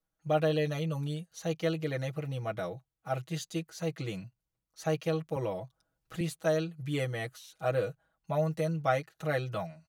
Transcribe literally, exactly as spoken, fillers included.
बादायलायनाय नङि साइखेल गेलेनायफोरनि मादाव आर्टिस्टिक साइख्लिं, साइखेल पल', फ्रीस्टाइल बिएमएक्स आरो माउन्टेन बाइक ट्रायल दं।